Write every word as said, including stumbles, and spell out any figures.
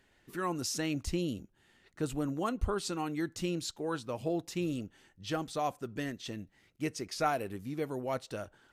if you're on the same team. Because when one person on your team scores, the whole team jumps off the bench and gets excited. If you've ever watched a